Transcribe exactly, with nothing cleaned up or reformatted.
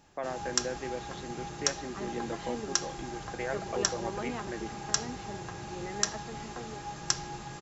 para atender diversas industrias, incluyendo cómputo, industrial, automotriz, medicina.